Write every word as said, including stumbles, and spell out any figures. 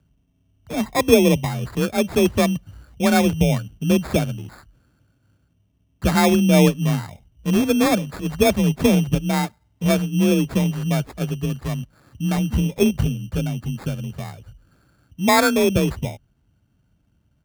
Yeah, I'll be a little biased here. I'd say from when I was born, the mid seventies, to how we know it now. And even then, it's, it's definitely changed, but not, it hasn't nearly changed as much as it did from nineteen eighteen to nineteen seventy-five. Modern day baseball.